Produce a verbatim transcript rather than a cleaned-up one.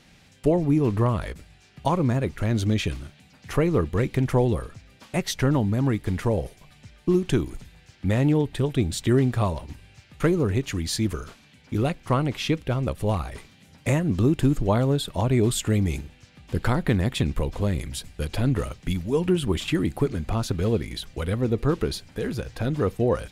four-wheel drive, automatic transmission, trailer brake controller, external memory control, Bluetooth, manual tilting steering column, trailer hitch receiver, electronic shift on the fly, and Bluetooth wireless audio streaming. The Car Connection proclaims, the Tundra bewilders with sheer equipment possibilities. Whatever the purpose, there's a Tundra for it.